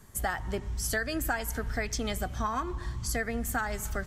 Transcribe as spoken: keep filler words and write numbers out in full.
That the serving size for protein is a palm, serving size for